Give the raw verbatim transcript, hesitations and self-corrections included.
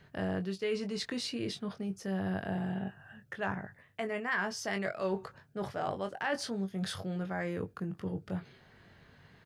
Uh, dus deze discussie is nog niet uh, uh, klaar. En daarnaast zijn er ook nog wel wat uitzonderingsgronden waar je op kunt beroepen.